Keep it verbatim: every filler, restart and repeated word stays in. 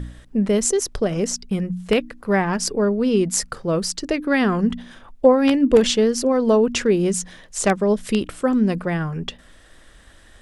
This is placed in thick grass or weeds close to the ground or in bushes or low trees several feet from the ground.